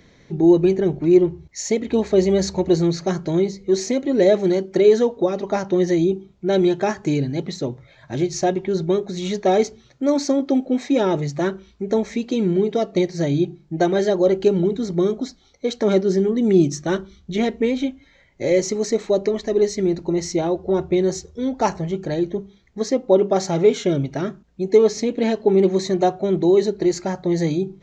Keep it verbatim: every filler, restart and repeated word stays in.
boa, bem tranquilo. Sempre que eu vou fazer minhas compras nos cartões, eu sempre levo, né, três ou quatro cartões aí na minha carteira, né, pessoal? A gente sabe que os bancos digitais não são tão confiáveis, tá? Então fiquem muito atentos aí, ainda mais agora que muitos bancos estão reduzindo limites, tá? De repente, é, se você for até um estabelecimento comercial com apenas um cartão de crédito, você pode passar vexame, tá? Então eu sempre recomendo você andar com dois ou três cartões aí